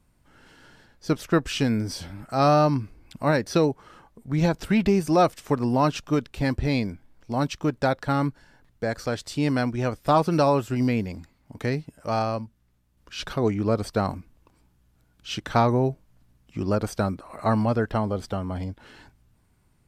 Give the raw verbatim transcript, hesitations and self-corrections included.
Subscriptions. Um, all right, so we have three days left for the Launch Good campaign. launchgood.com backslash TMM. We have one thousand dollars remaining, okay? Um, Chicago, you let us down. Chicago, you let us down. Our mother town let us down, Maheen.